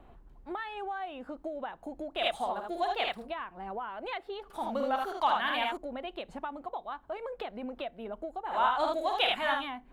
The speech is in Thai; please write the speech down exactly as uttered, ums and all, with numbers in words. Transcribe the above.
ไม่เว้ยคือกูแบบกูกูเก็บของแล้วกูก็เก็บทุกอย่างแล้วอ่ะเนี่ยที่ของมึงแล้วคือก่อนหน้านี้คือกูไม่ได้เก็บใช่ป่ะมึงก็บอกว่าเฮ้ยมึงเก็บดีมึงเก็บดีแล้วกูก็แบบว่าเออกูก็เก็บให้แล้วไง